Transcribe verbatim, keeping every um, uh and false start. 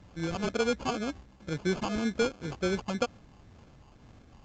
ciudad metropolitana, precisamente ustedes cuentan